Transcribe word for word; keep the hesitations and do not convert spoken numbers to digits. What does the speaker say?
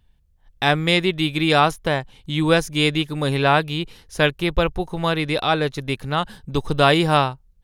M A दी degree आस्तै US गेदी इक महिला गी सड़कें पर भुखमरी दी हालता च दिक्खना दुखदाई हा।